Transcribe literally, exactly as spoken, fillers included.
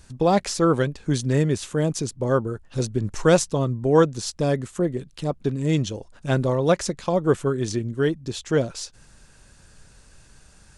A black servant, whose name is Francis Barber, has been pressed on board the Stag frigate Captain Angel, and our lexicographer is in great distress.